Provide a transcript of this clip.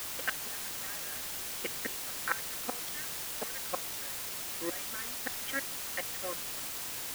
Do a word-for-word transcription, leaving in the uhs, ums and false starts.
Agriculture, horticulture, light manufacturing, and tourism.